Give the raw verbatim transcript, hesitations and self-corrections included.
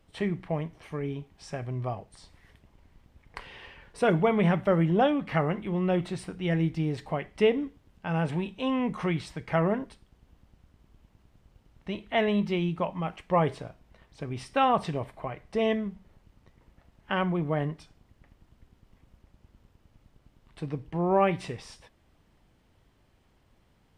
two point three seven volts. So when we have very low current, you will notice that the L E D is quite dim, and as we increase the current, the L E D got much brighter. So we started off quite dim, and we went to the brightest